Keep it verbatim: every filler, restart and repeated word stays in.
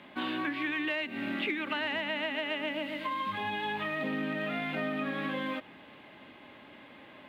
je les tuerai.